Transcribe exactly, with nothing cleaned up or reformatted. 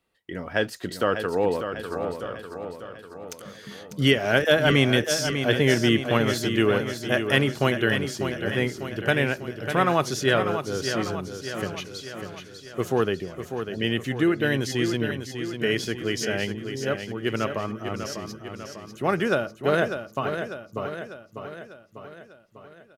you know, heads could start to roll up. Yeah, I, I mean, it's. I mean, I think it'd be pointless to do it at any point during the season. I think depending on Toronto wants to see how the, the season finishes before they do it. Before they, I mean, if you do it during the season, you're basically saying, "Yep, we're giving up on on the season." If you want to do that, go ahead. Fine.